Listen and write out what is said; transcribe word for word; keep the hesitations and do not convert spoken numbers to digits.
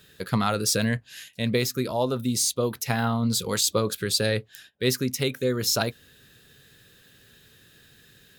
come out of the center. And basically all of these spoke towns or spokes per se, basically take their recycling